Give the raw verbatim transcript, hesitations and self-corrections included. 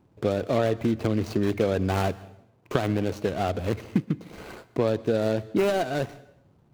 but R I P Tony Sirico and not Prime Minister Abe. But uh, yeah, uh,